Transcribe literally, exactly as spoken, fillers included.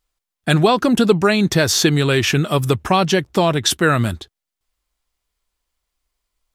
And welcome to the brain test simulation of the Project Thought experiment.